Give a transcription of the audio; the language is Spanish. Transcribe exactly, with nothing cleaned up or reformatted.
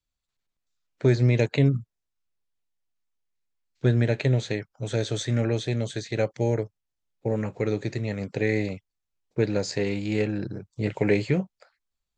Pues mira que, n- pues mira que no sé, o sea, eso sí no lo sé, no sé si era por, por un acuerdo que tenían entre pues la sede y el, y el colegio,